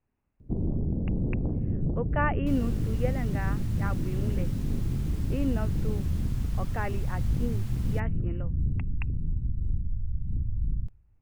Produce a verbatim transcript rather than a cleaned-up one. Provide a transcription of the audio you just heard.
Oka inusu yelenga ya buimule, inusu okali aki yasielo.